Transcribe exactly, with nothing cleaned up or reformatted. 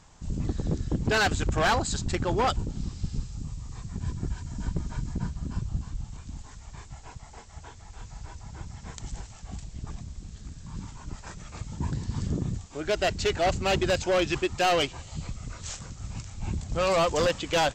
Don't have a paralysis tick or what? We got that tick off, maybe that's why he's a bit doughy. Alright, we'll let you go.